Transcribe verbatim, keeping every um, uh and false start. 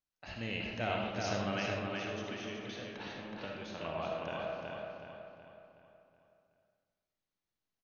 Niin, tää on muuten sellainen, sellainen just kysymys, että mun täytyy sanoa, että